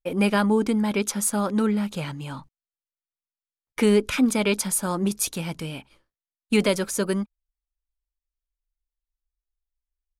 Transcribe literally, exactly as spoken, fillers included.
내가 모든 말을 쳐서 놀라게 하며 그 탄자를 쳐서 미치게 하되 유다 족속은